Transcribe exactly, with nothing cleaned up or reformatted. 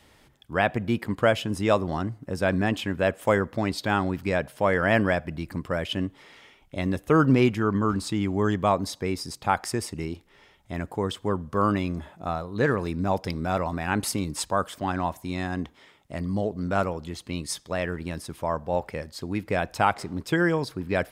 Rapid decompression is the other one. As I mentioned, if that fire points down, we've got fire and rapid decompression. And the third major emergency you worry about in space is toxicity. And of course, we're burning, uh, literally melting metal. I mean, I'm seeing sparks flying off the end and molten metal just being splattered against the far bulkhead. So we've got toxic materials, we've got